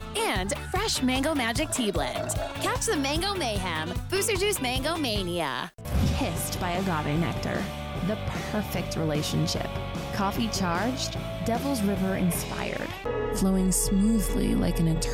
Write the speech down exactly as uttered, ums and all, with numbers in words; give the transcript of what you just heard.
And fresh Mango Magic Tea Blend. Catch the Mango Mayhem. Booster Juice Mango Mania. Kissed by agave nectar. The perfect relationship. Coffee charged, Devil's River inspired. Flowing smoothly like an eternal